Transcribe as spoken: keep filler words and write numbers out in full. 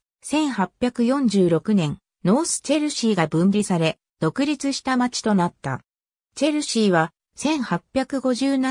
せんはっぴゃくよんじゅうろくねん、ノースチェルシーが分離され、独立した町となった。チェルシーはせんはっぴゃくごじゅうなな